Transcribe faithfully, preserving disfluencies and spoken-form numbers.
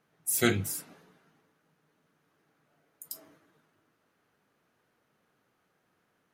fünf